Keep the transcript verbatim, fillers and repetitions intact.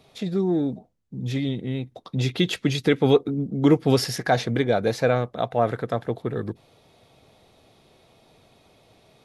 Do, de, de que tipo de trepa vo- grupo você se encaixa? Obrigado, essa era a palavra que eu tava procurando.